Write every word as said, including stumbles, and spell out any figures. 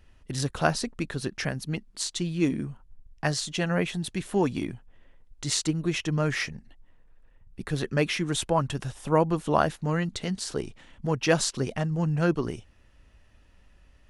It is a classic because it transmits to you, as to generations before you, distinguished emotion, because it makes you respond to the throb of life more intensely, more justly, and more nobly.